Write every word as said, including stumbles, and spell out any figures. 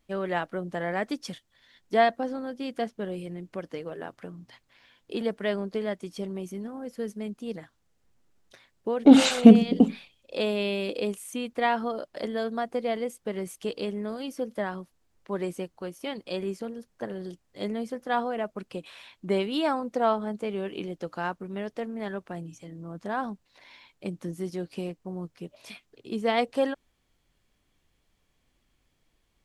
Y le voy a preguntar a la teacher. Ya pasó unos días, pero dije, no importa, igual la voy a preguntar. Y le pregunto y la teacher me dice, no, eso es mentira. Porque él, eh, él sí trajo los materiales, pero es que él no hizo el trabajo por esa cuestión. Él hizo los tra- él no hizo el trabajo, era porque debía un trabajo anterior y le tocaba primero terminarlo para iniciar el nuevo trabajo. Entonces yo quedé como que, ¿y sabe qué?